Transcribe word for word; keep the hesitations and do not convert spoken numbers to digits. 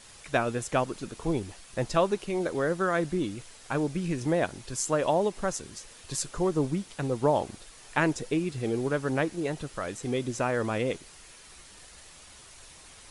Take thou this goblet to the queen, and tell the king that wherever I be, I will be his man, to slay all oppressors, to succour the weak and the wronged, and to aid him in whatever knightly enterprise he may desire my aid.